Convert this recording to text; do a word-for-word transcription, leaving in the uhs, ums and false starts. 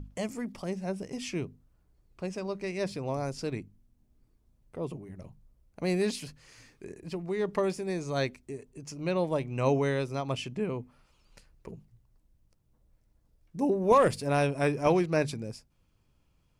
Every place has an issue. Place I look at yesterday, Long Island City. Girl's a weirdo. I mean, it's just, it's a weird person. Is like it's the middle of like nowhere. There's not much to do. Boom. The worst, and I I always mention this.